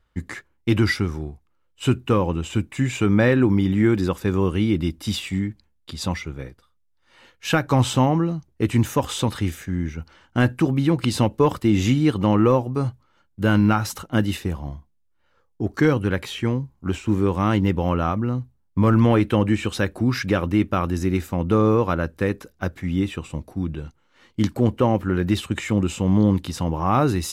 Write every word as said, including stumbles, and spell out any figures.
et de chevaux, se tordent, se tuent, se mêlent au milieu des orfèvreries et des tissus qui s'enchevêtrent. Chaque ensemble est une force centrifuge, un tourbillon qui s'emporte et gire dans l'orbe d'un astre indifférent. Au cœur de l'action, le souverain inébranlable, mollement étendu sur sa couche, gardé par des éléphants d'or à la tête appuyée sur son coude. Il contemple la destruction de son monde qui s'embrase et